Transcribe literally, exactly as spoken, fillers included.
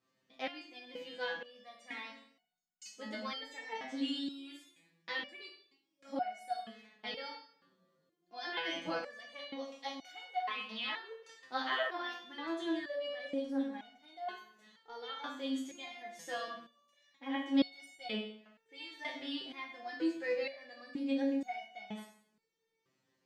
everything if you got me the tag with the boy Mister Cat, please. I'm pretty poor, so I don't. Well, I'm not really poor because I can't. Well, I kind of I am. Well, I don't know. I, my mom's really let me buy things online, kind of. A lot of things to get her, so I have to make this big. Please let me have the one piece burger and the monkey dinner tag. Thanks.